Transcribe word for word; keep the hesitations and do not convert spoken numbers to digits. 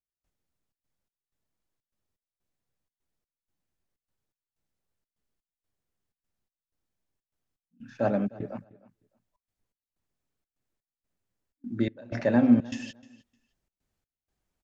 فعلا بيبقى بيبقى الكلام مش